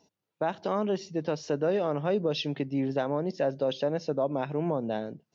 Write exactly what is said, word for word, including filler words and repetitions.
وقت آن رسیده تا صدای آنهایی باشیم که دیر زمانی است از داشتن صدا محروم مانده‌اند.